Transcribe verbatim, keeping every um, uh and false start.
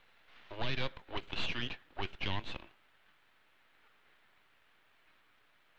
Light up with the street with Johnson.